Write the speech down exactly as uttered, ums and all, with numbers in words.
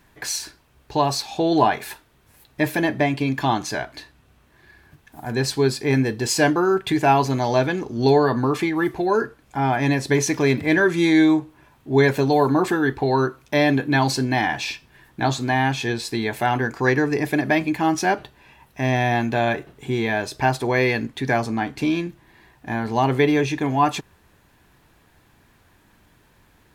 plus whole life, infinite banking concept. Uh, this was in the December two thousand eleven Laura Murphy report, uh, and it's basically an interview with the Laura Murphy report and Nelson Nash. Nelson Nash is the founder and creator of the infinite banking concept, and uh, he has passed away in two thousand nineteen. And there's a lot of videos you can watch